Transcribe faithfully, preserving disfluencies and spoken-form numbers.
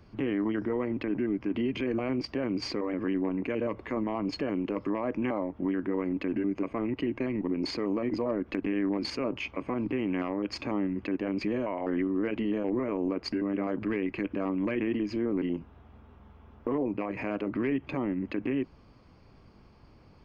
Hey, we're going to do the D J Lance dance, so everyone get up, come on, stand up right now. We're going to do the funky penguin, so legs out. Today was such a fun day, now it's time to dance, yeah, are you ready? Yeah, well, let's do it. I break it down ladies early. Old, I had a great time today.